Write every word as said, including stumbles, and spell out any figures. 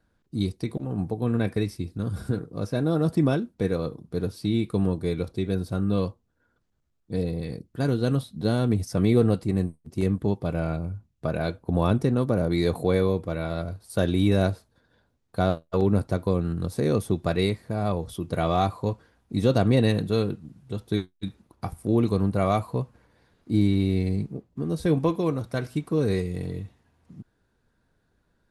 Y estoy como un poco en una crisis, ¿no? O sea, no, no estoy mal, pero, pero sí como que lo estoy pensando. Eh, claro, ya, no, ya mis amigos no tienen tiempo para, para, como antes, ¿no? Para videojuegos, para salidas. Cada uno está con, no sé, o su pareja o su trabajo. Y yo también, ¿eh? Yo, yo estoy a full con un trabajo. Y, no sé, un poco nostálgico de,